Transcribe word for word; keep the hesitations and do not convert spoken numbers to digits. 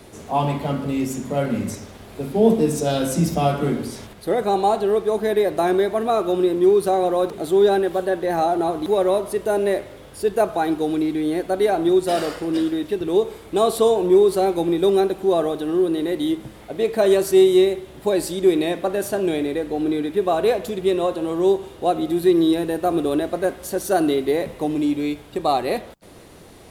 army companies, the cronies. The fourth is uh, ceasefire groups. So the Kama the Rope Yokari, Dime Parma Community News Agarod, Azuya Nepataha, now the Kuarod, Sitan, Sita Pine Community, Tadia News out of Kuni Pitlu, now so News are Community Long and the Kuarod and Runedi, a big Kayasi, Poesido in it, but the Sunday community Pibari, two the North and a row, what we do in here, the Tamadone, but that's Sunday, community Pibare.